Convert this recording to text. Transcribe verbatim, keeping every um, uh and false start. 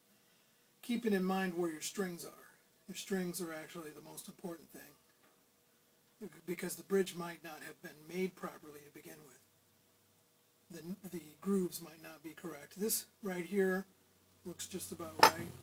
keeping in mind where your strings are. Your strings are actually the most important thing, because the bridge might not have been made properly to begin with. The, the grooves might not be correct. This right here looks just about right.